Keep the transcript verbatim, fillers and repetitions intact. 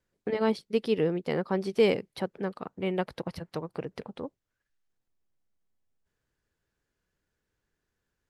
お願いしできるみたいな感じで、チャット、なんか連絡とかチャットが来るってこと？